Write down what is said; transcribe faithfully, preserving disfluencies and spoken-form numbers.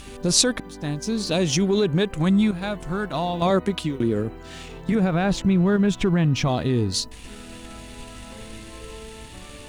The circumstances, as you will admit when you have heard all, are peculiar. You have asked me where Mister Renshaw is.